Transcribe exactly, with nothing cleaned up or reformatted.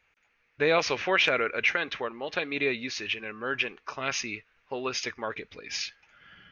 They also foreshadowed a trend toward multimedia usage in an emergent, classy, holistic marketplace.